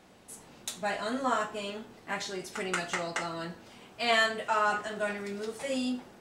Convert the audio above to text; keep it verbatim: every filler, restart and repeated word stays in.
by unlocking. Actually, it's pretty much all gone. And um, I'm going to remove the